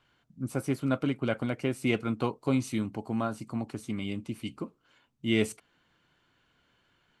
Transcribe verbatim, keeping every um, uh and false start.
Esa sí es una película con la que sí de pronto coincido un poco más y como que sí me identifico. Y es